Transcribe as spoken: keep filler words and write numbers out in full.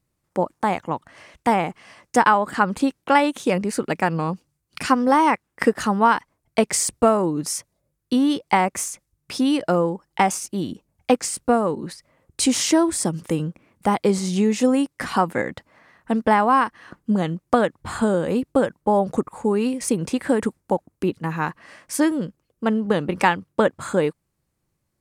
โปะแตกหรอกแต่จะเอาคำที่ใกล้เคียงที่สุดละกันเนาะคำแรกคือคำว่า expose e x p o s e expose to show something that is usually covered มันแปลว่าเหมือนเปิดเผยเปิดโปงขุดคุ้ยสิ่งที่เคยถูกปกปิดนะคะซึ่งมันเหมือนเป็นการเปิดเผย